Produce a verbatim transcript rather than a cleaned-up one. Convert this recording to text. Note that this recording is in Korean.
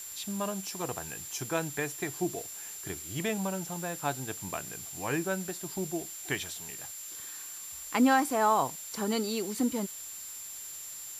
십만 원 추가로 받는 주간 베스트 후보, 그리고 이백만 원 상당의 가전제품 받는 월간 베스트 후보 되셨습니다. 안녕하세요. 저는 이 웃음편